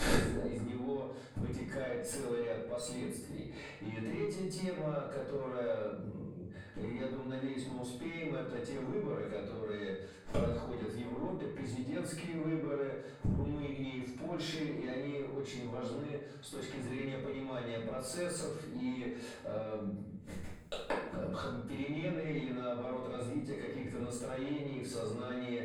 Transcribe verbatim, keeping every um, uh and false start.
когда из него вытекает целый ряд последствий. И третья тема, которая, я думаю, надеюсь, мы успеем, это те выборы, которые проходят в Европе, президентские выборы в Румынии, в Польше, и они очень важны с точки зрения понимания процессов и э, перемены или, наоборот, развития каких-то настроений в сознании